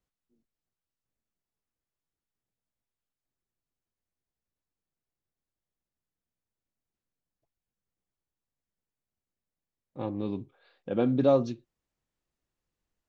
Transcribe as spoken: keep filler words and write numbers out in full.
Anladım. Ya ben birazcık